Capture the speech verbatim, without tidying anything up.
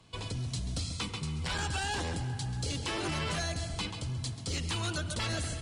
You're doing the twist.